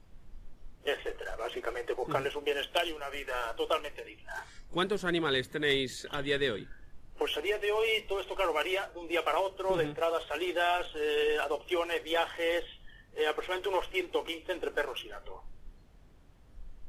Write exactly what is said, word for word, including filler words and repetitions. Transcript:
etcétera. Básicamente buscarles un bienestar y una vida totalmente digna. ¿Cuántos animales tenéis a día de hoy? Pues a día de hoy todo esto, claro, varía de un día para otro, uh-huh. de entradas, salidas, eh, adopciones, viajes, eh, aproximadamente unos ciento quince entre perros y gatos.